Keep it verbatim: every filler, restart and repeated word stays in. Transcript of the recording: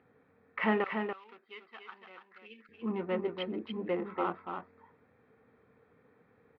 Calder studierte an der Queen's University in Belfast.